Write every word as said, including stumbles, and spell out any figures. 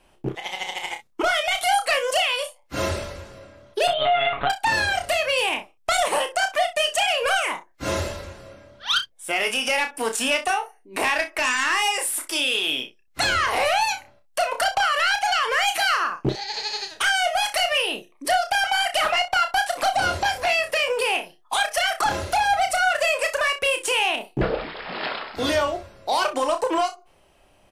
माना क्यों गंजे? उतारते भी है, पर है तो अपने टीचर ही ना। सर जी जरा पूछिए तो, घर कहाँ है इसकी? कहाँ है? तुमको बारात लाना है का? आना कभी, जूता मार के हमारे पापा तुमको वापस भेज देंगे और चार कुत्ते भी छोड़ देंगे तुम्हारे पीछे। ले आओ और बोलो तुम लोग।